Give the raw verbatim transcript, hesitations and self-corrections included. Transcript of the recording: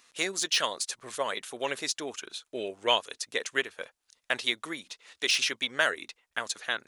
Here was a chance to provide for one of his daughters, or rather to get rid of her, and he agreed that she should be married out of hand.